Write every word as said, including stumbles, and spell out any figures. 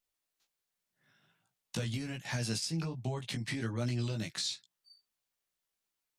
The unit has a single board computer running Linux.